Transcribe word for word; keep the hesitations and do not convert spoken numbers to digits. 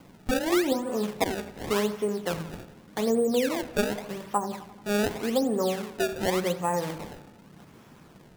Moving one insect to a symptom, and the remaining six will fight, even though they carry the virus.